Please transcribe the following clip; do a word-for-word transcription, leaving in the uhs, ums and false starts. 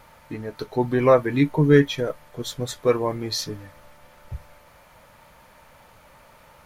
In je tako bila veliko večja, kot smo sprva mislili.